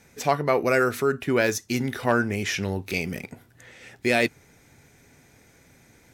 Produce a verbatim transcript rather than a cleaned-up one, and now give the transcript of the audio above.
talk about what I referred to as incarnational gaming. The idea